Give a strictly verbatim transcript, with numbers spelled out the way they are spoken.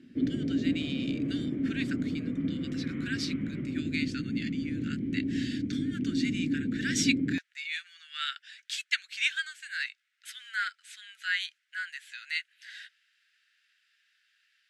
もともとジェリーの古い作品のことを私がクラシックって表現したのには理由があって、トマトジェリーからクラシックっていうものは切っても切り離せない、そんな存在なんですよね。